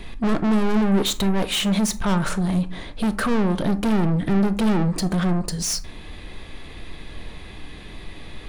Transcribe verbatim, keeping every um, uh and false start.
Not knowing which direction his path lay, he called again and again to the hunters.